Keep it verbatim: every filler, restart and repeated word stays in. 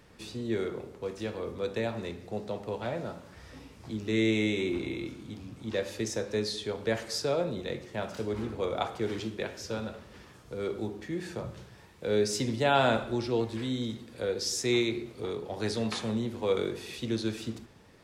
Fille, on pourrait dire, moderne et contemporaine. Il, est, il, il a fait sa thèse sur Bergson, il a écrit un très beau livre, Archéologie de Bergson, euh, au P U F. Euh, S'il vient aujourd'hui, euh, c'est euh, en raison de son livre euh, Philosophie